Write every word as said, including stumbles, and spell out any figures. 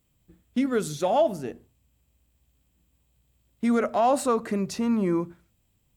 He resolves it. He would also continue